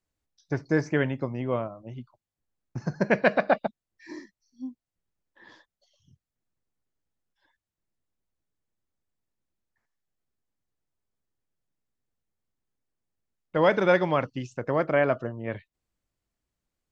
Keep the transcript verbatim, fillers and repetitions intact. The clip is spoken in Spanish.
Entonces tienes que venir conmigo a México. Te voy a tratar como artista, te voy a traer a la premier.